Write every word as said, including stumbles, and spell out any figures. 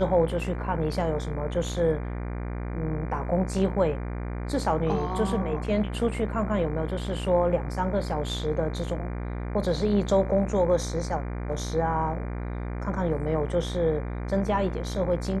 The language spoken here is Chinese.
之后就去看一下有什么就是嗯打工机会，至少你就是每天出去看看有没有就是说两三个小时的这种，或者是一周工作个十小时啊，看看有没有就是增加一点社会经